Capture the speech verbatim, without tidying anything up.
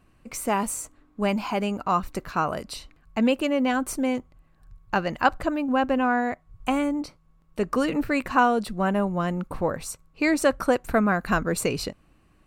success when heading off to college. I make an announcement of an upcoming webinar and the Gluten-Free College one oh one course. Here's a clip from our conversation.